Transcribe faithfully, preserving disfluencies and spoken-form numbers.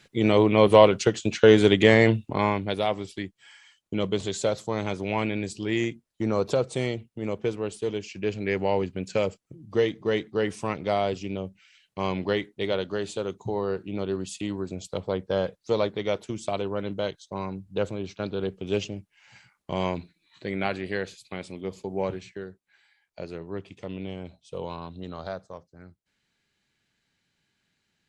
you know, who knows all the tricks and trades of the game, um, has obviously, you know, been successful and has won in this league. You know, a tough team. You know, Pittsburgh Steelers tradition, they've always been tough. Great, great, great front guys, you know. Um, great. They got a great set of core, you know, the receivers and stuff like that. Feel like they got two solid running backs. Um, definitely the strength of their position. Um, I think Najee Harris is playing some good football this year as a rookie coming in. So, um, you know, hats off to him.